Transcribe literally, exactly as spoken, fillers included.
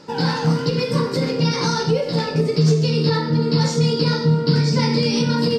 Give me time to get all you felt, cause if you gave up and you watch me up, much like you in my feet.